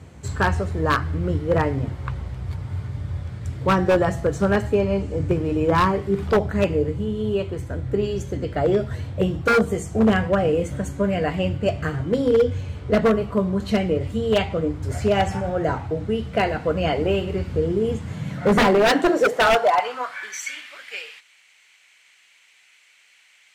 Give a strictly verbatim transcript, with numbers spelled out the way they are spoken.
casos la migraña. Cuando las personas tienen debilidad y poca energía, que están tristes, decaídos, entonces un agua de estas pone a la gente a mil, la pone con mucha energía, con entusiasmo, la ubica, la pone alegre, feliz, o sea, levanta los estados de ánimo. Y sí, porque